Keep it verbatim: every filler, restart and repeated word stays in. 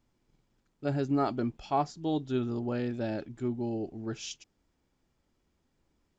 that has not been possible due to the way that Google restricts